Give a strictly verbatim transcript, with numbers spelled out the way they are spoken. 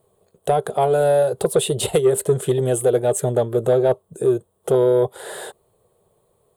Tak, ale to, co się dzieje w tym filmie z delegacją Dumbledora, to